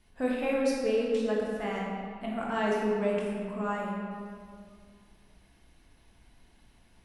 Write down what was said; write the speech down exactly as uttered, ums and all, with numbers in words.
Her hair was waved like a fan, and her eyes were red from crying.